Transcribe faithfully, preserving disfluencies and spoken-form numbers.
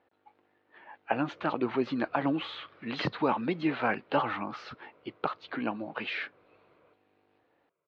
À l'instar de voisine Allons, l'histoire médiévale d'Argens est particulièrement riche.